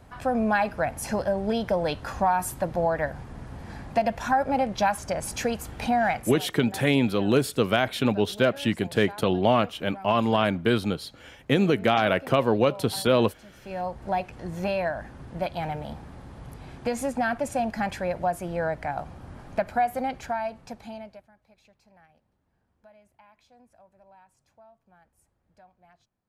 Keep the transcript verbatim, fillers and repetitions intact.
For migrants who illegally cross the border. The Department of Justice treats parents... Which contains a list of actionable steps you can take to launch an online business. In the guide, I cover what to sell if... ...to feel like they're the enemy. This is not the same country it was a year ago. The president tried to paint a different picture tonight, but his actions over the last twelve months don't match...